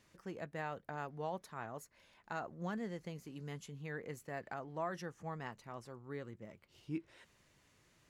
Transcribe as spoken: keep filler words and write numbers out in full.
About uh, wall tiles, uh, one of the things that you mentioned here is that uh, larger format tiles are really big. He-